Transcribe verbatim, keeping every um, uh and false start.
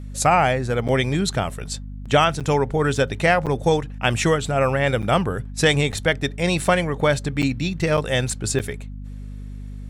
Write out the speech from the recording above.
size at a morning news conference. Johnson told reporters at the Capitol, quote, "I'm sure it's not a random number," saying he expected any funding request to be detailed and specific.